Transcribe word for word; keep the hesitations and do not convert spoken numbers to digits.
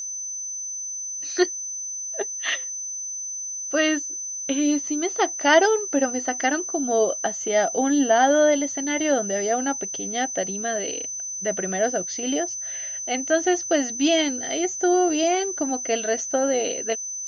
Pues, eh, sí me sacaron, pero me sacaron como hacia un lado del escenario donde había una pequeña tarima de de primeros auxilios. Entonces, pues bien, ahí estuvo bien, como que el resto de de